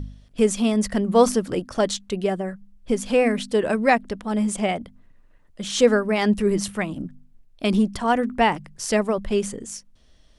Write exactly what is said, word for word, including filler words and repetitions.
His hands convulsively clutched together. His hair stood erect upon his head. A shiver ran through his frame, and he tottered back several paces.